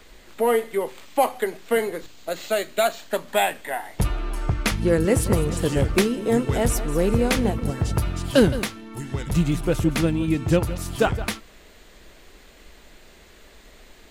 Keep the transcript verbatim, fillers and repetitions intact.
point your fucking fingers and say that's the bad guy. You're listening to the B M S Radio Network. Uh, D J Special Blenny, you don't stop.